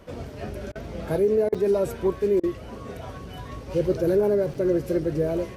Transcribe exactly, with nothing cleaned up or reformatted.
కరీంనగర్ జిల్లా స్ఫూర్తిని రేపు తెలంగాణ వ్యాప్తంగా విస్తరింపజేయాలి.